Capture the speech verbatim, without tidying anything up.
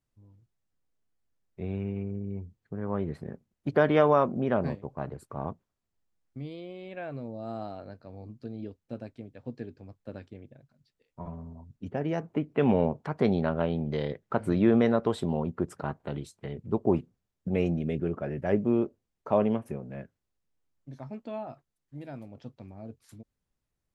えー、それはいいですね。イタリアはミラはい。ノとかですか？ミラノは、なんかもう本当に寄っただけみたいな、ホテル泊まっただけみたいな感じで。あーイタリアって言っても縦に長いんで、かつうん。有名な都市もいくつかあったりして、どこいメインに巡るかでだいぶ変わりますよね。だから本当は、ミラノもちょっと回るつもり